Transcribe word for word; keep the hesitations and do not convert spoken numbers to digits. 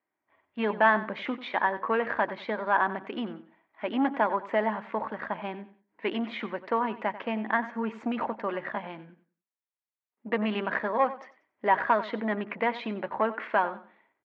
ירבעם פשוט שאל כל אחד אשר ראה מתאים, האם אתה רוצה להפוך לכהן? ואם תשובתו הייתה כן, אז הוא הסמיך אותו לכהן. במילים אחרות, לאחר שבנה מקדשים בכל כפר,